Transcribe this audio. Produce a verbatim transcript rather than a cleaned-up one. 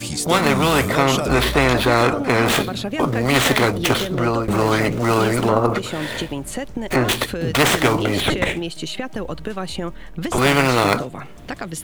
When they really come to stand out as music I just really, really, really love is disco music. Believe it or not,